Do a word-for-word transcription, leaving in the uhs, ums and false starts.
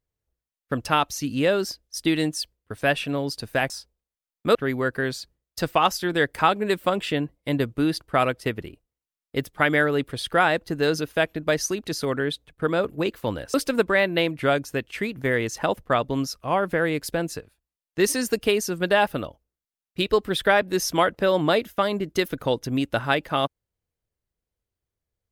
From top C E Os, students, professionals to factory workers, to foster their cognitive function and to boost productivity. It's primarily prescribed to those affected by sleep disorders to promote wakefulness. Most of the brand-name drugs that treat various health problems are very expensive. This is the case of modafinil. People prescribed this smart pill might find it difficult to meet the high cost